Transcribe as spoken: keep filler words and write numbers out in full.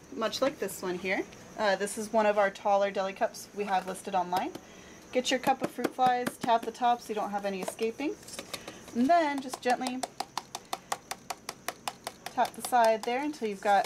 much like this one here. Uh, this is one of our taller deli cups we have listed online. Get your cup of fruit flies, tap the top so you don't have any escaping, and then just gently tap the side there until you've got